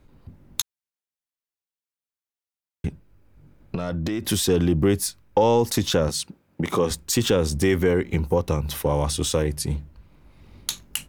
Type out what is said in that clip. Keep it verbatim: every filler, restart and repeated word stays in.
Na day to celebrate all teachers because teachers dey very important for our society.